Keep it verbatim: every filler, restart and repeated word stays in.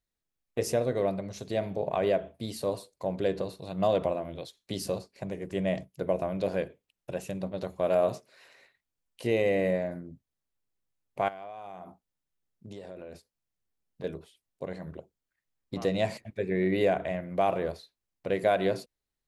Es cierto que durante mucho tiempo había pisos completos, o sea, no departamentos, pisos, gente que tiene departamentos de trescientos metros cuadrados, que pagaba diez dólares de luz, por ejemplo. Y Ah, tenía gente que vivía en barrios precarios